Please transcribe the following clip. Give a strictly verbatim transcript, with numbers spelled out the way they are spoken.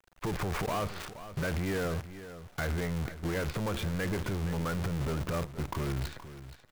for, for, for us that year, I think we had so much negative momentum built up because